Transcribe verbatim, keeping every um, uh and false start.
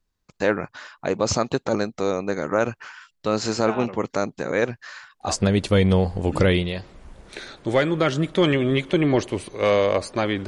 Terra. Hay bastante talento de donde agarrar. Entonces, algo Claro. importante. A ver, ah, Остановить войну в Украине. Ну, войну даже никто не, никто не может ус- э, остановить.